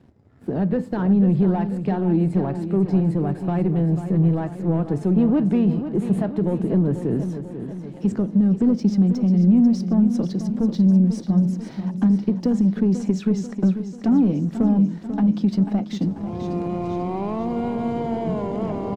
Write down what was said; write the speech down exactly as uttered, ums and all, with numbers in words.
So at this time, you know, he lacks calories, he lacks proteins, he lacks vitamins, and he lacks water. So he would be susceptible to illnesses. He's got no ability to maintain an immune response or to support an immune response, and it does increase his risk of dying from an acute infection.